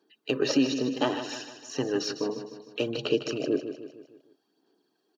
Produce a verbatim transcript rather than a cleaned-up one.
It received an F Cinema score, indicating it